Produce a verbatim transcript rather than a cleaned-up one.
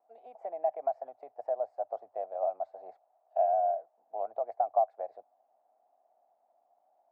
itseni näkemässä nyt sitten sellaisessa tosi T V-ohjelmassa, siis ää, mulla on nyt oikeastaan kaksi versiota.